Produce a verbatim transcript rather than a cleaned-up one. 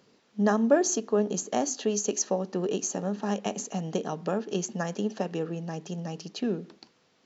Number sequence IS S three six four two eight seven five X and Date of birth IS nineteen February nineteen ninety two